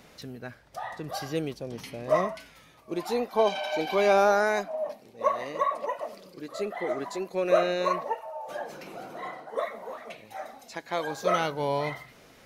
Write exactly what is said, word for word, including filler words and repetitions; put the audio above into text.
줍니다. 좀 지잼이 좀 있어요. 우리 찐코, 찐코야. 네. 우리 찐코, 우리 찐코는 착하고 순하고